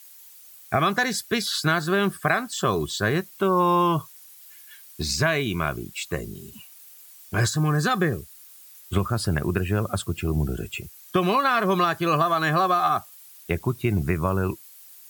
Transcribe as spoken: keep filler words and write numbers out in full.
A mám tady spis s názvem Francouz a je to zajímavý čtení. A já jsem ho nezabil. Zlocha se neudržel a skočil mu do řeči. To Molnár ho mlátil hlava nehlava a Jakutin vyvalil